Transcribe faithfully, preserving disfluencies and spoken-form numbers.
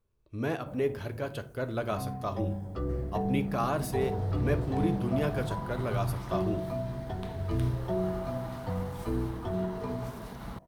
میں اپنے گھر کا چکر لگا سکتا ہوں۔ اپنی کار سے میں پوری دنیا کا چکر لگا سکتا ہوں۔